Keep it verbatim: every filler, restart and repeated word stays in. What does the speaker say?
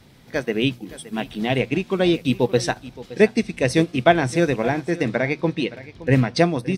de vehículos, maquinaria agrícola y equipo pesado, rectificación y balanceo de volantes de embrague con piedra, remachamos